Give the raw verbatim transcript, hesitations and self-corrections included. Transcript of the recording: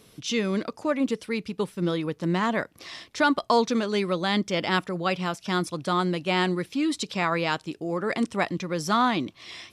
June, according to three people familiar with the matter. Trump ultimately relented after White House counsel Don McGahn refused to carry out the order and threatened to resign.